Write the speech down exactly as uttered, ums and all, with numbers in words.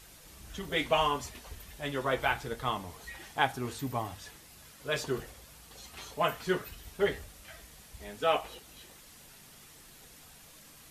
Two big bombs, and you're right back to the combos after those two bombs. Let's do it. One, two, three. Hands up.